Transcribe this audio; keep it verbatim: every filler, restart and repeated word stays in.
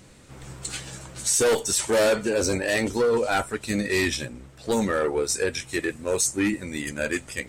Self-described as an Anglo-African Asian, Plomer was educated mostly in the United Kingdom.